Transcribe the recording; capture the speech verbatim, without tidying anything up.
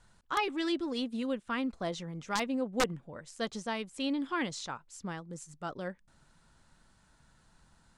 "I really believe you would find pleasure in driving a wooden horse, such as I have seen in harness shops," smiled Missus Butler.